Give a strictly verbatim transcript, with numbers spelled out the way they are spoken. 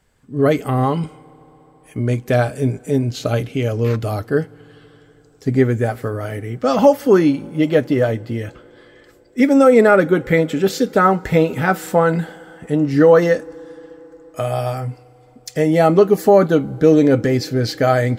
right arm and make that in, inside here a little darker to give it that variety. But hopefully you get the idea. Even though you're not a good painter, just sit down, paint, have fun, enjoy it. Uh, and yeah, I'm looking forward to building a base for this guy and